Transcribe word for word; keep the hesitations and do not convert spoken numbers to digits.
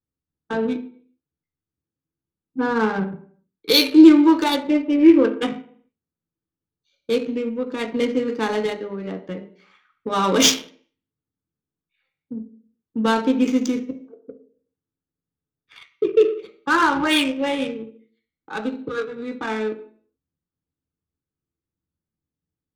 अभी हाँ, एक नींबू काटने से भी होता है। एक नींबू काटने से भी काला जादू हो जाता है। वाह भाई! बाकी किसी चीज़ से हाँ, वही, वही। अभी कोई भी पा